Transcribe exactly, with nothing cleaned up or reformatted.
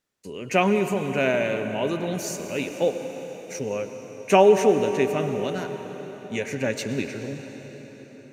张玉凤在毛泽东死了以后，所遭受的这番磨难，也是在情理之中。